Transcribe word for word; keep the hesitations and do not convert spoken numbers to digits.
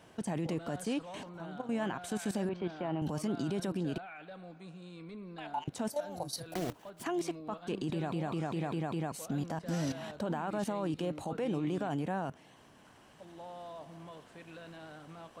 자료들까지 광범위한 압수수색을 실시하는 것은 이례적인 일이 멈춰선 것이고 상식 밖의 일이라고 했습니다. 네. 더 나아가서 이게 법의 논리가 아니라